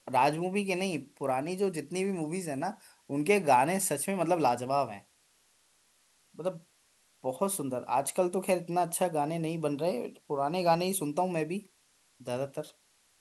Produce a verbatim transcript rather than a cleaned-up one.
राज movie के नहीं, पुरानी जो जितनी भी मूवीज है ना, उनके गाने सच में मतलब लाजवाब हैं। मतलब बहुत सुंदर। आजकल तो खैर इतना अच्छा गाने नहीं बन रहे, पुराने गाने ही सुनता हूँ मैं भी ज्यादातर।